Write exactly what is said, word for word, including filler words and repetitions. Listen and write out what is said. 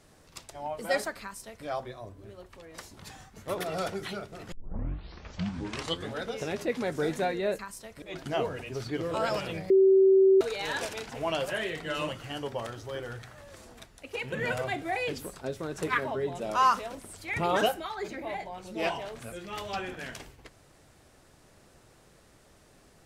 Is there sarcastic? Yeah, I'll be on. Let me look for you. Oh. Can I take my braids out yet? Sarcastic? No, it looks beautiful. Oh, oh yeah? I want to there you go. like handlebars later. I can't put it up with my braids. I just, I just want to take my braids out. Ah. Jeremy, huh? How small is your head? Yeah. There's not a lot in there.